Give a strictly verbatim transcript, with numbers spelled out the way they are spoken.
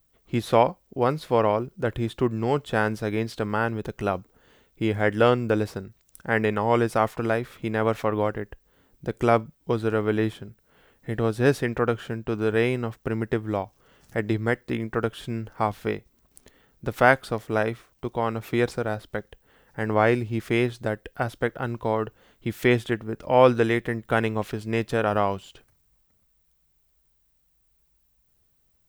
He saw, once for all, that he stood no chance against a man with a club. He had learned the lesson, and in all his afterlife he never forgot it. The club was a revelation. It was his introduction to the reign of primitive law, and he met the introduction halfway. The facts of life took on a fiercer aspect, and while he faced that aspect uncowed, he faced it with all the latent cunning of his nature aroused.